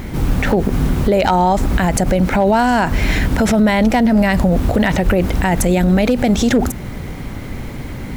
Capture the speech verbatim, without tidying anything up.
ถูก lay off อาจจะเป็นเพราะว่า performance การทำงานของคุณอัธกฤษอาจจะยังไม่ได้เป็นที่ถูก